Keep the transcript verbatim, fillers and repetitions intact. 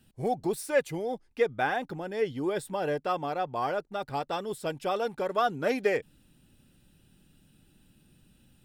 હું ગુસ્સે છું કે બેંક મને યુ.એસ.માં રહેતા મારા બાળકના ખાતાનું સંચાલન કરવા નહીં દે.